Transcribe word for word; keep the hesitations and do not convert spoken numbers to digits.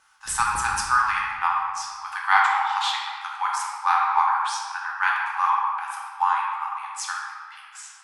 The sun sets early in the mountains, with a gradual hushing of the voice of loud waters and a red glow as of wine on the encircling peaks.